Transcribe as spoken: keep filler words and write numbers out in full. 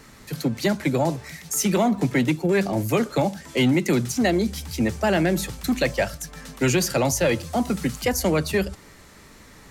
surtout bien plus grande, si grande qu'on peut y découvrir un volcan et une météo dynamique qui n'est pas la même sur toute la carte. Le jeu sera lancé avec un peu plus de quatre cents voitures